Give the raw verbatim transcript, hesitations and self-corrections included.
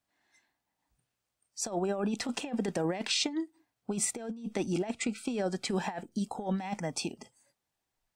So we already took care of the direction. We still need the electric field to have equal magnitude.